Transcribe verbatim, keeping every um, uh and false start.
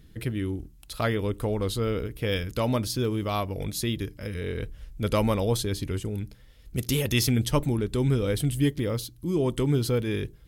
Så kan vi jo trække et rødt kort, og så kan dommerne sidde ude i varevognen se det, øh, når dommeren overser situationen. Men det her, det er simpelthen topmål af dumhed, og jeg synes virkelig også, udover dumhed, så er det